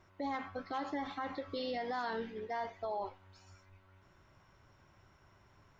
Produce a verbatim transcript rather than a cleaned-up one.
We have forgotten how to be alone in our thoughts.